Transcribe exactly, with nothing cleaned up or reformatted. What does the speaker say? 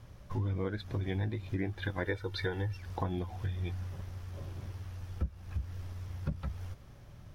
Los jugadores podrán elegir entre varias opciones cuando jueguen.